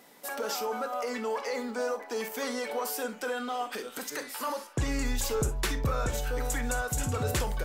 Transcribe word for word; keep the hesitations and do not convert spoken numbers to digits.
Special met honderdéén weer op tv, ik was in trainen. Hey bitch, kijk naar mijn t-shirt, die patch. Ik vind het, dat is domke.